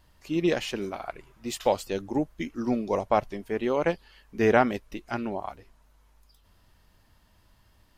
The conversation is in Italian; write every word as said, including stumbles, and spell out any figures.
Chili ascellari, disposti a gruppi lungo la parte inferiore dei rametti annuali.